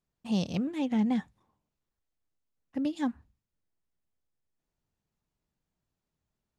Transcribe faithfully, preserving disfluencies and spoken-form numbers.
hẻm hay là thế nào? Có biết hông?